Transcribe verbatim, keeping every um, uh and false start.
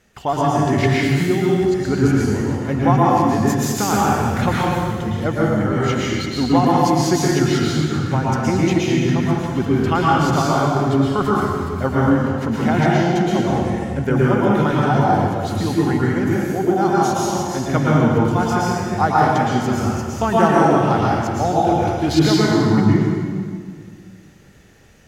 Closet edition feel as good as they look, and Robinson in style and comfort between every pair of shoes. The Robinson signature shoe provides game-changing comfort with timeless style that is perfect for every from casual to elegant, and their one-of-a-kind bag offers feel great with or without socks, and come in with classic, eye-catching designs. Find out all the highlights, all the discover the new